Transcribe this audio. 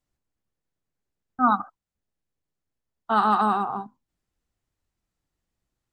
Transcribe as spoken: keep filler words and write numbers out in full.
嗯嗯嗯嗯嗯嗯。